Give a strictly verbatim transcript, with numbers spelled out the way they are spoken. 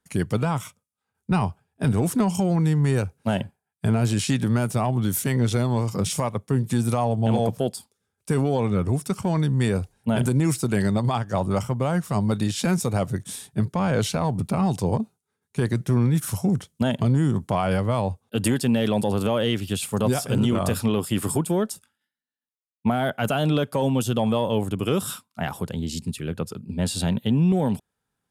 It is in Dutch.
keer per dag. Nou, en dat hoeft nog gewoon niet meer. Nee. En als je ziet de mensen allemaal die vingers helemaal zwarte puntjes er allemaal helemaal op. Kapot. Tegenwoordig, dat hoeft er gewoon niet meer. Nee. En de nieuwste dingen, daar maak ik altijd wel gebruik van. Maar die sensor heb ik een paar jaar zelf betaald hoor. Kijk, het toen niet vergoed. Nee. Maar nu een paar jaar wel. Het duurt in Nederland altijd wel eventjes voordat ja, een nieuwe technologie vergoed wordt. Maar uiteindelijk komen ze dan wel over de brug. Nou ja, goed. En je ziet natuurlijk dat mensen zijn enorm